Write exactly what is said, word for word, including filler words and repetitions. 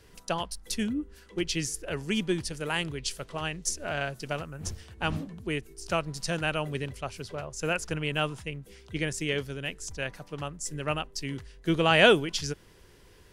Dart two, which is a reboot of the language for client uh, development, and we're starting to turn that on within Flutter as well. So that's going to be another thing you're going to see over the next uh, couple of months in the run-up to Google I O, which is a